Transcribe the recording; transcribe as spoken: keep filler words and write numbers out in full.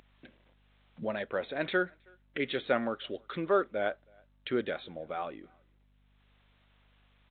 When I press enter, HSMWorks will convert that to a decimal value.